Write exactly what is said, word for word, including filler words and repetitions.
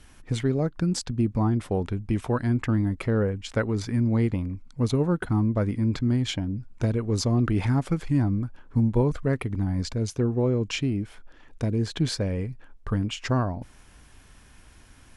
His reluctance to be blindfolded before entering a carriage that was in waiting was overcome by the intimation that it was on behalf of him whom both recognized as their royal chief, that is to say, Prince Charles.